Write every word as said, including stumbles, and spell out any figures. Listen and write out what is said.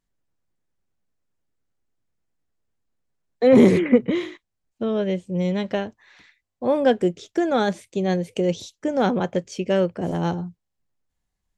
うんそうですね。なんか、音楽聴くのは好きなんですけど、弾くのはまた違うから、